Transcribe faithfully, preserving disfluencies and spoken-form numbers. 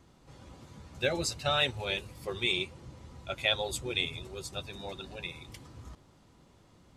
There was a time when, for me, a camel's whinnying was nothing more than whinnying.